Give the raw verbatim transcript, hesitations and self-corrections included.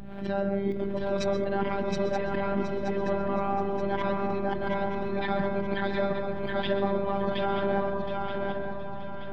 من أحد من أحد